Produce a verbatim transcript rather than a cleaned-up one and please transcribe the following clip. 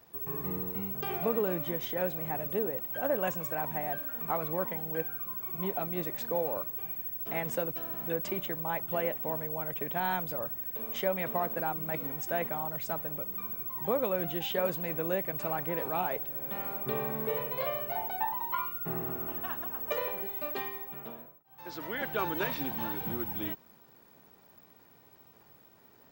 Boogaloo just shows me how to do it. The other lessons that I've had, I was working with mu a music score, and so the, the teacher might play it for me one or two times or show me a part that I'm making a mistake on or something, but Boogaloo just shows me the lick until I get it right. It's a weird combination if you, if you would believe.